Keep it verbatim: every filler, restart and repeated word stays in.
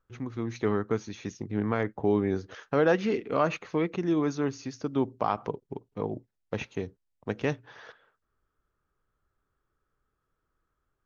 último filme de terror que eu assisti, assim, que me marcou mesmo. Na verdade, eu acho que foi aquele O Exorcista do Papa. o- Eu acho que é. Como é que é?